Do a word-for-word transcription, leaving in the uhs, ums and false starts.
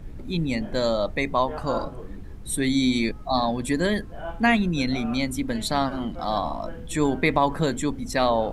一年的背包客，所以啊、呃我觉得那一年里面基本上呃，就背包客就比较